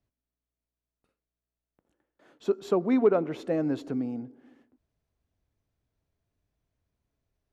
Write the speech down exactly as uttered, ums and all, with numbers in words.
So, so we would understand this to mean